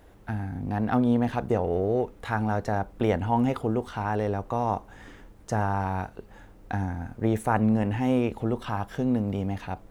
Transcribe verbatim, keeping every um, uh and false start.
อ่างั้นเอางี้ไหมครับเดี๋ยวทางเราจะเปลี่ยนห้องให้คุณลูกค้าเลยแล้วก็จะอ่ารีฟันเงินให้คุณลูกค้าครึ่งหนึ่งดีไหมครับ